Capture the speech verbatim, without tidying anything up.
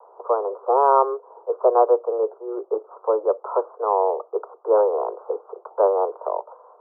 for an exam. It's another thing if you, it's for your personal experience. It's experiential.